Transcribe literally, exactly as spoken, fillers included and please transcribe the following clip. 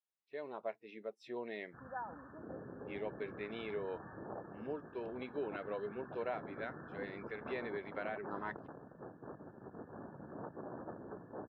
C'è una partecipazione di Robert De Niro molto un'icona proprio, molto rapida, cioè interviene per riparare una macchina.